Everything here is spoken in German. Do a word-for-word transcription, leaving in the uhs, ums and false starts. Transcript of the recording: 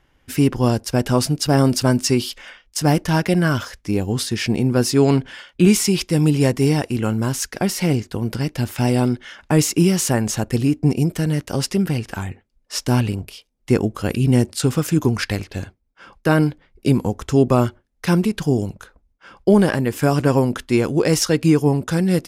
Februar zweitausendzweiundzwanzig, zwei Tage nach der russischen Invasion, ließ sich der Milliardär Elon Musk als Held und Retter feiern, als er sein Satelliteninternet aus dem Weltall, Starlink, der Ukraine zur Verfügung stellte. Dann, im Oktober, kam die Drohung. Ohne eine Förderung der U S-Regierung könne